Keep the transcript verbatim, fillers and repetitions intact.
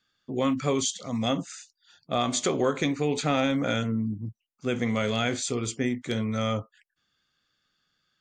one post a month. Uh, I'm still working full time and living my life, so to speak. And uh,